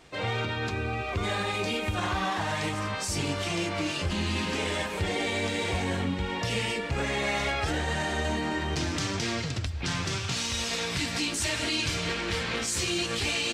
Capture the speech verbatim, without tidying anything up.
ninety-five C K B E F M, Cape Breton. fifteen seventy C K